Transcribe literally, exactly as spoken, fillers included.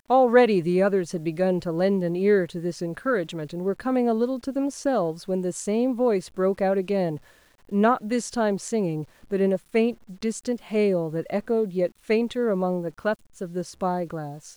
Already the others had begun to lend an ear to this encouragement and were coming a little to themselves when the same voice broke out again, not this time singing, but in a faint, distant hail that echoed yet fainter among the clefts of the spyglass.